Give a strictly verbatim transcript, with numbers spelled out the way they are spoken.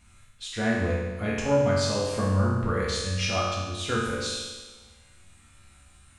Strangling, I tore myself from her embrace and shot to the surface.